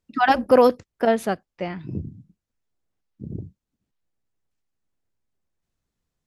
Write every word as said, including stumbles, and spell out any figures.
थोड़ा ग्रोथ कर सकते हैं।